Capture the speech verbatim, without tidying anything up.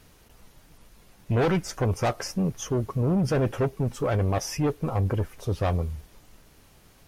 Moritz von Sachsen zog nun seine Truppen zu einem massierten Angriff zusammen.